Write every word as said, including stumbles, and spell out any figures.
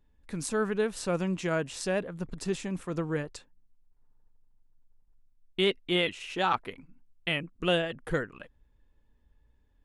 Conservative Southern judge said of the petition for the writ, "It is shocking and blood-curdling."